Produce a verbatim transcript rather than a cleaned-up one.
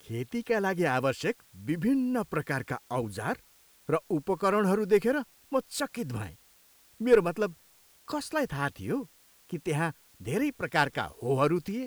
खेतीका लागि आवश्यक विभिन्न प्रकारका औजार र उपकरणहरू देखेर म चकित भएँ। मेरो मतलब, कसलाई थाहा थियो कि त्यहाँ धेरै प्रकारका होहरू थिए?